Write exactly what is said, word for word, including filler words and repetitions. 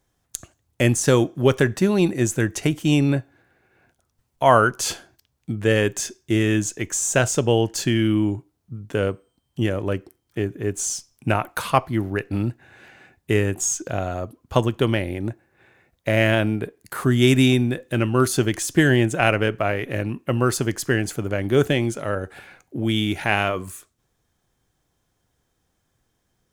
and so what they're doing is they're taking art that is accessible to the, you know, like it, it's not copywritten, it's uh, public domain, and creating an immersive experience out of it by an immersive experience for the Van Gogh things are we have